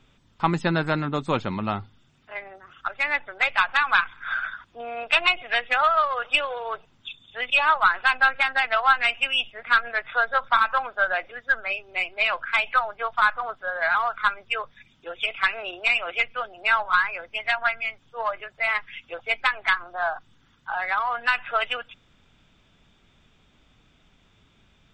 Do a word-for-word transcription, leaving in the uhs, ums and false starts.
他们现在在那都做什么了？嗯，好像在准备打仗吧。嗯，刚开始的时候就十七号晚上到现在的话呢，就一直他们的车是发动着的，就是没没没有开动就发动着的，然后他们就有些躺里面，有些坐里面玩，有些在外面坐，就这样，有些站岗的，呃，然后那车就